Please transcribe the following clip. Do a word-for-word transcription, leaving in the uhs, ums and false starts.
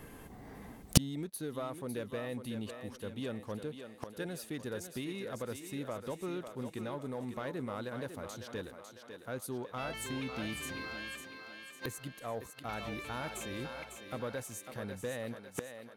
Die Mütze war von der Band, die nicht buchstabieren konnte, denn es fehlte das B, aber das C war doppelt und genau genommen beide Male an der falschen Stelle. Also A, C, D, C. Es gibt auch A D A C, aber das ist keine Band,